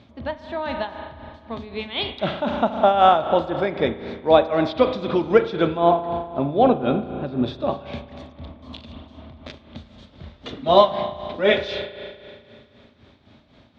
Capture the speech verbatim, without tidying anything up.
The best driver, probably be me. Positive thinking. Right, our instructors are called Richard and Mark, and one of them has a moustache. Mark, Rich.